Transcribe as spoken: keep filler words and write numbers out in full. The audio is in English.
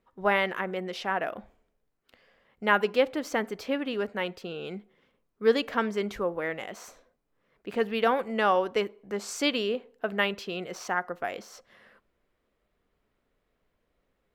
when I'm in the shadow. Now, the gift of sensitivity with nineteen really comes into awareness, because we don't know that the city of nineteen is sacrifice.